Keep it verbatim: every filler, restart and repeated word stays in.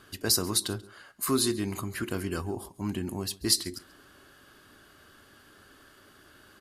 ich besser wusste, fuhr sie den Computer wieder hoch, um den U S B-Stick